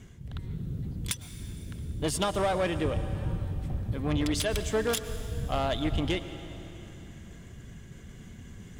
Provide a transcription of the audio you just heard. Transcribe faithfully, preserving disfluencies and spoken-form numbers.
This is not the right way to do it. When you reset the trigger, uh, you can get